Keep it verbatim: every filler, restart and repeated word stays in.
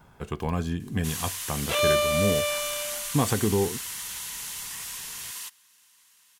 ちょっと同じ目にあったんだけれども、まあ先ほど